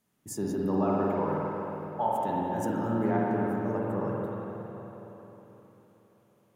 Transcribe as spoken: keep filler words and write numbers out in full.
Uses in the laboratory, often as an unreactive electrolyte.